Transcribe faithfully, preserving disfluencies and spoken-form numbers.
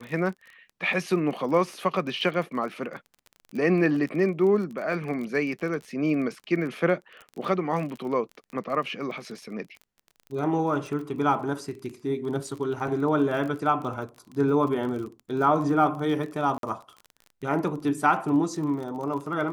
هنا تحس إنه خلاص فقد الشغف مع الفرقة، لإن الاتنين دول بقى لهم زي ثلاث سنين ماسكين الفرق وخدوا معاهم بطولات، ما تعرفش إيه اللي حصل السنة دي. يا عم هو انشيلوتي بيلعب بنفس التكتيك بنفس كل حاجه، اللي هو اللعيبه تلعب براحتها، ده اللي هو بيعمله، اللي عاوز يلعب في اي حته يلعب براحته. يعني انت كنت ساعات في الموسم وانا بتفرج على